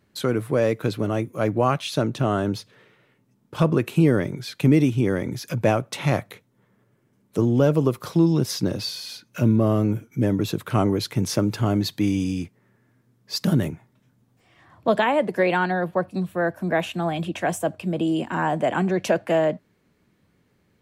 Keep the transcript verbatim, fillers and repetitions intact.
sort of way, because when I, I watch sometimes public hearings, committee hearings about tech, the level of cluelessness among members of Congress can sometimes be stunning. Look, I had the great honor of working for a congressional antitrust subcommittee uh, that undertook a